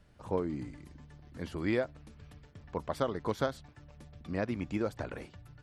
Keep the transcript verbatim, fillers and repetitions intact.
Rajoy, en su día, por pasarle cosas, me ha dimitido hasta el rey.